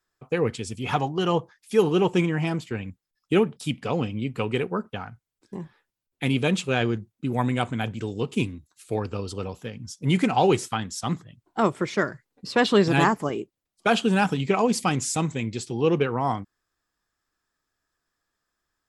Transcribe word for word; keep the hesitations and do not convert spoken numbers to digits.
there, which is if you have a little, feel a little thing in your hamstring, you don't keep going, you go get it worked on. Yeah. And eventually I would be warming up and I'd be looking for those little things. And you can always find something. Oh, for sure. Especially as an I, athlete. Especially as an athlete, you can always find something just a little bit wrong.